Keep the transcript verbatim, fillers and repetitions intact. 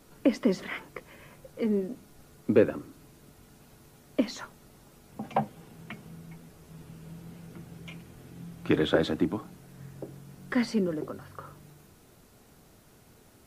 Este es Frank. En... Bedham. Eso. ¿Quieres a ese tipo? Casi no le conozco.